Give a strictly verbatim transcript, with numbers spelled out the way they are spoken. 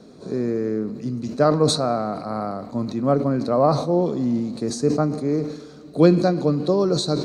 eh, invitarlos a, a continuar con el trabajo y que sepan que cuentan con todos los actores